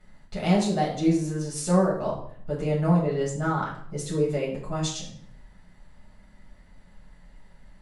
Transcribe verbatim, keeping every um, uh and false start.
To answer that Jesus is historical, but the anointed is not, is to evade the question.